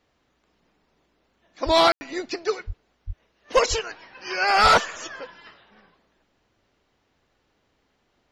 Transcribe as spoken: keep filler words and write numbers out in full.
Come on, you can do it. Push it. Yes.